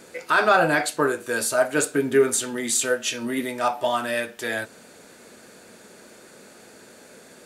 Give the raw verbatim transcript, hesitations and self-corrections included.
I'm not an expert at this. I've just been doing some research and reading up on it. And